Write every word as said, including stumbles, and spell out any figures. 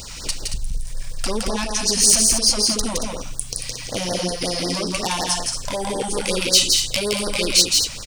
Go back to the sentence of the Torah and, and look at O over H, A over H.